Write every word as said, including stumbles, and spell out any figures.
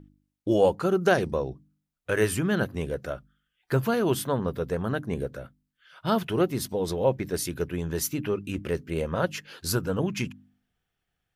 Уокър Дайбъл. Резюме на книгата. Каква е основната тема на книгата? Авторът използва опита си като инвеститор и предприемач, за да научи